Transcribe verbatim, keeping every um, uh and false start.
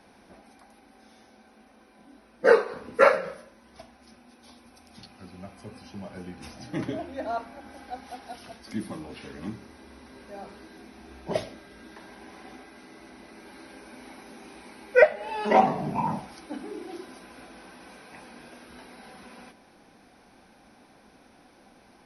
Also nachts hat sie schon mal erledigt. Ja. Das geht von Lautstärke, ne? Ja.